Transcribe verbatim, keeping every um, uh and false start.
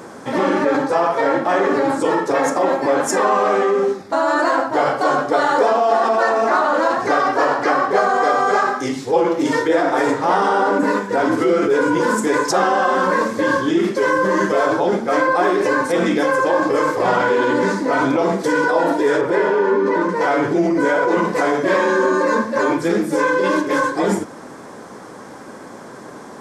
Jeden Tag ein Ei und sonntags auch mal zwei. Gaga, gaga, ich wollte, ich wär ein Hahn, dann würde nichts getan. Ich legte überhaupt kein Ei und hätte die ganze Woche frei. Dann lockt ich auf der Welt, kein Huhn mehr und kein Geld. Und sind sie ich mit